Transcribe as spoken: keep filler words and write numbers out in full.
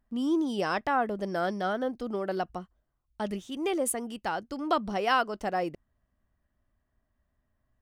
ನೀನ್ ಈ ಆಟ ಆಡೋದನ್ನ ನಾನಂತೂ ನೋಡಲ್ಲಪ್ಪ. ಅದ್ರ್ ಹಿನ್ನೆಲೆ ಸಂಗೀತ ತುಂಬಾ ಭಯ ಆಗೋ ಥರ ಇದೆ.